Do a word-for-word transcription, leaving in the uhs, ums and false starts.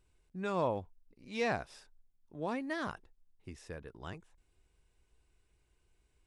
"No, yes. Why not?" he said at length.